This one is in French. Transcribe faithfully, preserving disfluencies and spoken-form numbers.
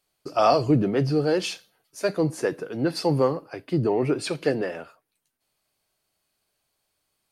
A rue de Metzerech, cinquante-sept, neuf cent vingt à Kédange-sur-Canner